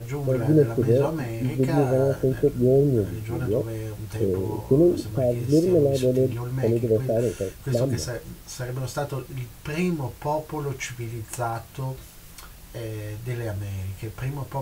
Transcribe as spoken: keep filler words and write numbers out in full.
giungla della Mesoamerica, le regioni dove un tempo sembra che siano vissuti gli Olmechi, penso che sa sarebbero stato il primo popolo civilizzato eh, delle Americhe, il primo popolo